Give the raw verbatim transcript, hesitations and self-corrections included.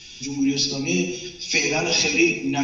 جمهوری اسلامی فعلا خیلی